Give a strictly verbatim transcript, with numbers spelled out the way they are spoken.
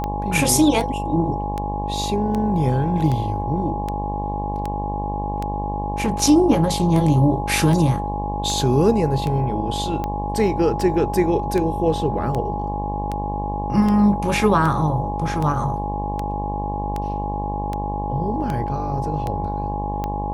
是新年礼物。新年礼物是今年的新年礼物，蛇年。蛇年的新年礼物是这个这个这个这个货是玩偶吗？嗯，不是玩偶，不是玩偶。Oh my god， 这个好难。